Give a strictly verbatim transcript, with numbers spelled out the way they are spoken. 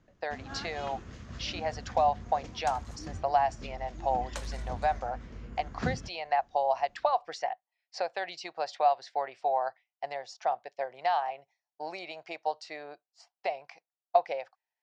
thirty-two. She has a twelve-point jump since the last C N N poll, which was in November. And Christie in that poll had twelve percent. So thirty-two plus twelve is forty-four, and there's Trump at thirty-nine, leading people to think, okay, if